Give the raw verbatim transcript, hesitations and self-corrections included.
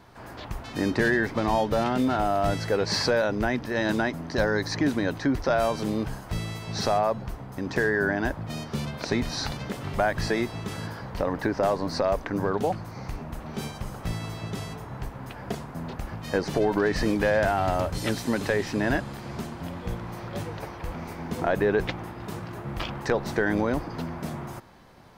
The interior's been all done. Uh, it's got a, set, a, nineteen, a nineteen, or excuse me, a two thousand Saab interior in it. Seats, back seat. It's out of a two thousand Saab convertible. Has Ford Racing uh, instrumentation in it. I did it. Tilt steering wheel.